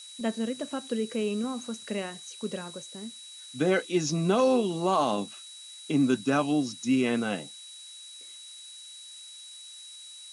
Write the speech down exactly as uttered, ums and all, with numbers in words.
datorită faptului că ei nu au fost creați cu dragoste, there is no love in the devil's D N A.